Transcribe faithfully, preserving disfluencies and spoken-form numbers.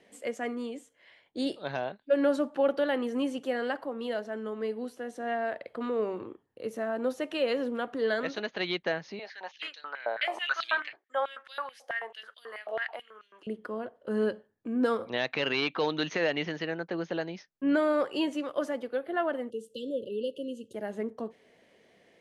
es anís y Ajá. yo no soporto el anís ni siquiera en la comida, o sea, no me gusta esa, como, esa, no sé qué es, es una Es planta. una estrellita, sí, es una estrellita, una, Esa una cosa semillita. no me puede gustar, entonces olerla en un licor, ugh, no. Ah, qué rico, un dulce de anís, ¿en serio no te gusta el anís? No, y encima, o sea, yo creo que el aguardiente es tan horrible que ni siquiera hacen coca.